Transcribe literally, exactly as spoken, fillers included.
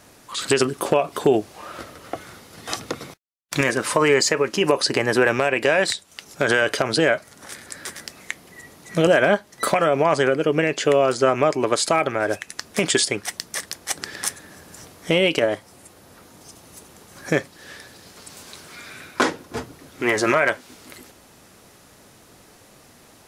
This is quite cool. And there's a fully assembled gearbox again, there's where the motor goes, as it comes out. Look at that, huh? Kind of reminds me of a little miniaturised uh, model of a starter motor. Interesting. There you go. And there's a motor.